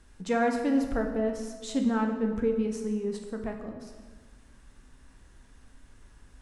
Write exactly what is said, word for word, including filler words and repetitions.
Jars for this purpose should not have been previously used for pickles.